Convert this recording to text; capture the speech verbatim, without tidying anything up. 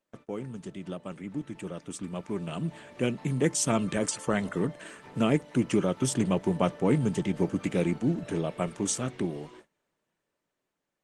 poin menjadi delapan ribu tujuh ratus lima puluh enam dan indeks saham DAX Frankfurt naik tujuh ratus lima puluh empat poin menjadi dua puluh tiga ribu delapan puluh satu.